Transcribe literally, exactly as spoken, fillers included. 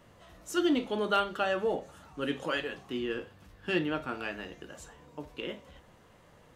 すぐにこの段階を乗り越えるっていう風には考えないでください。OK？